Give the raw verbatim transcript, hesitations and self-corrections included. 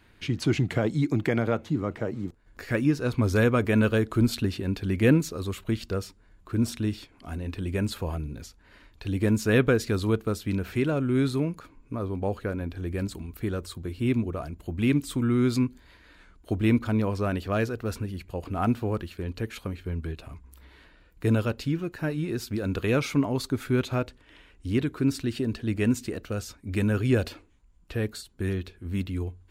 zwischen K I und generativer K I. K I ist erstmal selber generell künstliche Intelligenz, also sprich, dass künstlich eine Intelligenz vorhanden ist. Intelligenz selber ist ja so etwas wie eine Fehlerlösung. Also man braucht ja eine Intelligenz, um Fehler zu beheben oder ein Problem zu lösen. Problem kann ja auch sein, ich weiß etwas nicht, ich brauche eine Antwort, ich will einen Text schreiben, ich will ein Bild haben. Generative K I ist, wie Andreas schon ausgeführt hat, jede künstliche Intelligenz, die etwas generiert. Text, Bild, Video,